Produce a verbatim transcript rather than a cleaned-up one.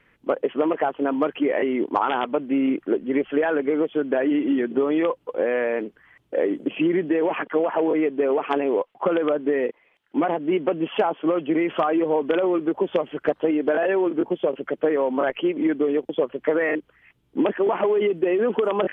isla markaasna markii ay macnaha badii jiriflayaal lagaga soo daayay iyo doonyo siiride waxa ka waxa weeye de waxaan koleba de mar haddii badii saas loo jiriifaayo oo belo walba kusoo fikatay balaayo walba kusoo fikatay oo maraakiib iyo doonyo kusoo fikadeen marka waxa weeye de idinkuna marka